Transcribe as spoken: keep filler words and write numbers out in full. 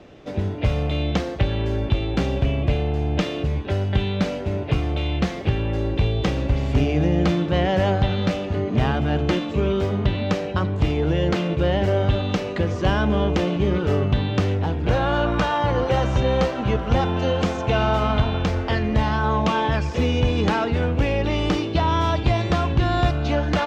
Feeling better now that we're through. I'm feeling better 'cause I'm over you. I've learned my lesson, you've left a scar, and now I see how you really are. You're no good, you're no